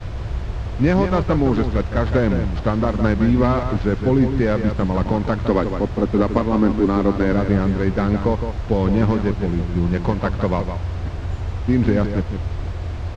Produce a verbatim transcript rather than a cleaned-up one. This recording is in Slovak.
Nehoda sa môže stať každému. Štandardné býva, že polícia by sa mala kontaktovať. Podpredseda parlamentu Národnej rady Andrej Danko po nehode políciu nekontaktoval. Tým, že jasne